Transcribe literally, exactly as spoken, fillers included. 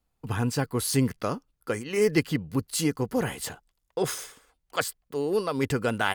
भान्साको sync त कहिलेदेखि बुच्चिएको पो रहेछ। उफ्, कस्तो नमिठो गन्ध आयो।